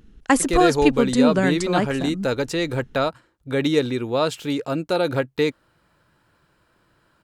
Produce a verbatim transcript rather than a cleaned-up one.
ಬಳಿಯ ಬೇವಿನಹಳ್ಳಿ ತಗಚೇಘಟ್ಟ ಗಡಿಯಲ್ಲಿರುವ ಶ್ರೀ ಅಂತರಘಟ್ಟೆ